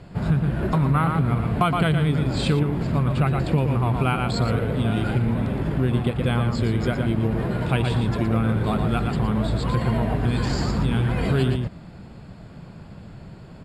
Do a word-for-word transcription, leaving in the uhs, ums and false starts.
I'm a marathoner. five K is short on the track, twelve and a half laps, so you know you can really get down to exactly what pace you need to be running. Like at that time, it's just click them off, and it's you know three.